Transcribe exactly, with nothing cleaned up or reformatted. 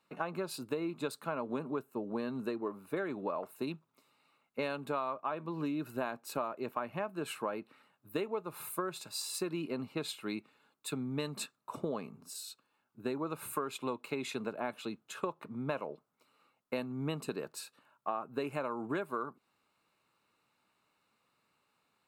I guess they just kind of went with the wind. They were very wealthy. And uh, I believe that, uh, if I have this right, they were the first city in history to mint coins. They were the first location that actually took metal and minted it. Uh, they had a river.